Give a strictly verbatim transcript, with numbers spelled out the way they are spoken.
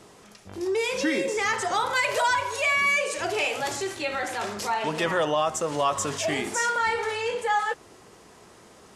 Mini treats. Natural. Oh my god, yay! Okay, let's just give her some right We'll now. give her lots of lots of treats. It's from my